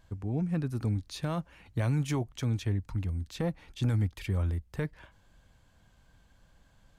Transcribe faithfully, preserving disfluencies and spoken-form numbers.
보험, 현대자동차, 양주옥정 제일풍경채, 지노믹 트리얼리텍,